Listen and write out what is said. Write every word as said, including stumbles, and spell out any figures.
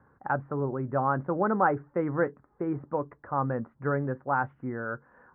Absolutely, Don. So one of my favorite Facebook comments during this last year